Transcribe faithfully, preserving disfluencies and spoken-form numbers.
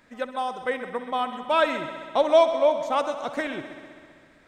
जन्नात ban ब्रह्मांड U pi अवलोक लोक सादत अखिल